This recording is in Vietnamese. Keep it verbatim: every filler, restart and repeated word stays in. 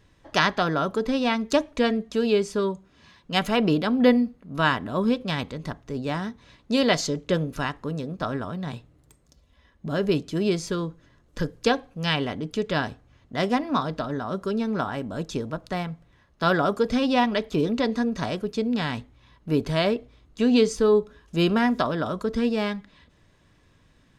Tất cả tội lỗi của thế gian chất trên Chúa Giêsu. Ngài phải bị đóng đinh và đổ huyết Ngài trên thập tự giá như là sự trừng phạt của những tội lỗi này. Bởi vì Chúa Giêsu thực chất Ngài là Đức Chúa Trời, đã gánh mọi tội lỗi của nhân loại bởi chịu báp têm. Tội lỗi của thế gian đã chuyển trên thân thể của chính Ngài. Vì thế, Chúa Giêsu vì mang tội lỗi của thế gian